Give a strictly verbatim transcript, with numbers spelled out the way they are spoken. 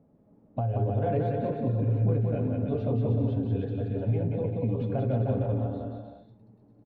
Para lograr esto, refuerzan dos autobuses del estacionamiento y los cargan con armas.